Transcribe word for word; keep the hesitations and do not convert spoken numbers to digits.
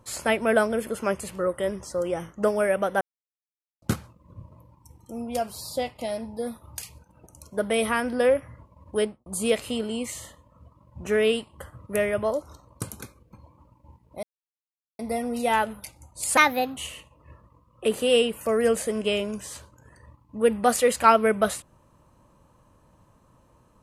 Nightmare Longer because mine's is broken. So yeah, don't worry about that. And we have second, the Bay Handler with Z Achilles, Drake variable. And, and then we have Savage, aka For Reals in Games, with Buster Excalibur Buster.